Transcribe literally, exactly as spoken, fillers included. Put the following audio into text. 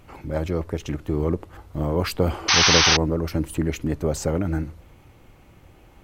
баа жоопкерчиликтүү болуп ошто отура турган болуп ошентип сүйлөштүм этип атсагынан